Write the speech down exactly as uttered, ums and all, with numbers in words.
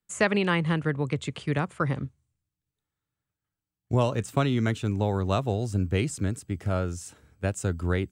seventy-nine hundred will get you queued up for him. Well, it's funny you mentioned lower levels and basements because that's a great